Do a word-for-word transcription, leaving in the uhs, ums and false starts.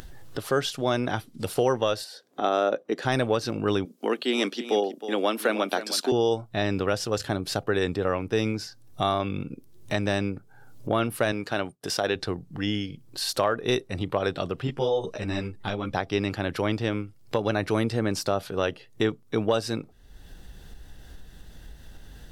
The first one, the four of us, uh, it kind of wasn't really working, and people, you know, one friend went back to school, and the rest of us kind of separated and did our own things. Um, and then one friend kind of decided to restart it, and he brought in other people, and then I went back in and kind of joined him. But when I joined him and stuff, like it, it wasn't